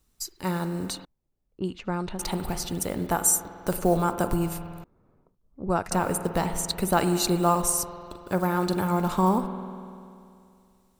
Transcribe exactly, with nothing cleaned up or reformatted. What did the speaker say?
and each round has ten questions in. That's the format that we've worked out is the best, because that usually lasts around an hour and a half.